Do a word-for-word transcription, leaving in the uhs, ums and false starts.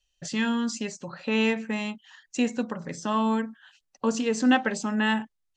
si es tu jefe, si es tu profesor o si es una persona